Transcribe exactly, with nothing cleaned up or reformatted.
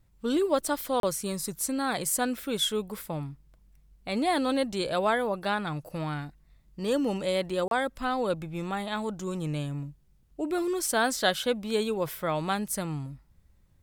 Blue Waterfalls yɛ nsutene a esiane firi soro gu fam. Ɛnyɛ ɛno ne de ɛware wɔ Ghana nko a, na mmom ɛyɛ de ɛware paa wɔ abibiman ahodoɔ nyinaa mu. Wobɛhunu saa nsrahwɛbea yi wɔ Frau mantam mu.